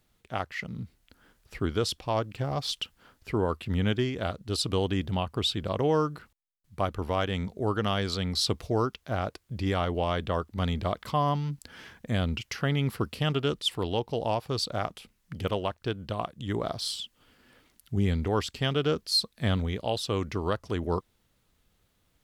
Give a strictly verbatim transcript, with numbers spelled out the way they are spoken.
action through this podcast, through our community at disability democracy dot org, by providing organizing support at D I Y dark money dot com, and training for candidates for local office at get elected dot U S. We endorse candidates, and we also directly work